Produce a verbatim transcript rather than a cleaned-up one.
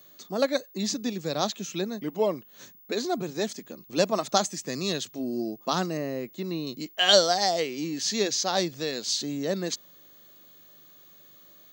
Μαλάκα, είσαι ντελιβεράς και σου λένε. Λοιπόν, παίζει να μπερδεύτηκαν. Βλέπαν αυτά στις ταινίες που πάνε εκείνοι οι ελ έι, οι σι ες άι-δες, οι εν ες